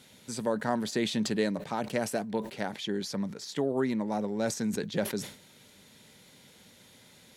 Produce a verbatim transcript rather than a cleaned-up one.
of our conversation today on the podcast. That book captures some of the story and a lot of lessons that Jeff has